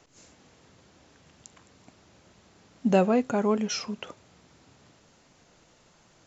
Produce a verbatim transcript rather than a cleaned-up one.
давай король и шут